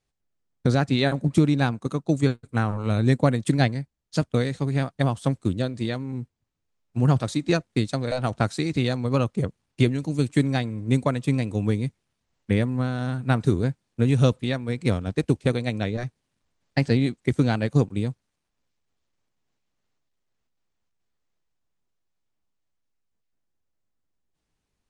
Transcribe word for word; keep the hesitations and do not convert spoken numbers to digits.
Thực ra thì em cũng chưa đi làm có các công việc nào là liên quan đến chuyên ngành ấy. Sắp tới sau khi em, em học xong cử nhân thì em muốn học thạc sĩ tiếp, thì trong thời gian học thạc sĩ thì em mới bắt đầu kiếm kiếm những công việc chuyên ngành liên quan đến chuyên ngành của mình ấy để em ờ, làm thử ấy. Nếu như hợp thì em mới kiểu là tiếp tục theo cái ngành này ấy. Anh thấy cái phương án đấy có hợp lý không?